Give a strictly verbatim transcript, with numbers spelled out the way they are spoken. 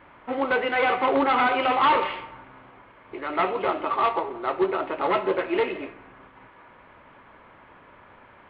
هم الذين يرفعونها إلى العرش. إذا لابد أن تخافهم، لابد أن تتودد إليهم.